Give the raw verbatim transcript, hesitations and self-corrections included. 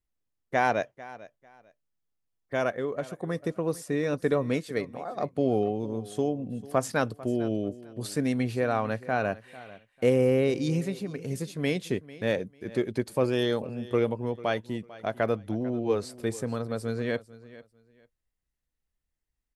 Cara, cara, eu acho que eu comentei pra você anteriormente, velho. Ah, Pô, eu sou um fascinado por, por cinema em geral, né, cara? É, e recentemente, recentemente, né, eu, te- eu tento fazer um programa com meu pai que a cada duas, três semanas mais ou menos a gente vai